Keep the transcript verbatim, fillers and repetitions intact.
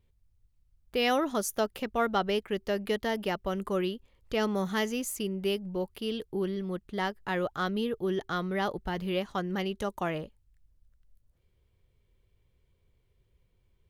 তেওঁৰ হস্তক্ষেপৰ বাবে কৃতজ্ঞতা জ্ঞাপন কৰি তেওঁ মহাজী শ্বিণ্ডেক ৱকিল উল মুতলাক আৰু আমিৰ উল আমৰা উপাধিৰে সন্মানিত কৰে।